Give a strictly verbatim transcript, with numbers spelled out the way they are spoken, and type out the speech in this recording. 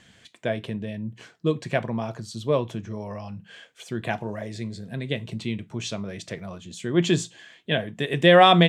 they can then look to capital markets as well to draw on through capital raisings and, and again, continue to push some of these technologies through, which is, you know, th- there are many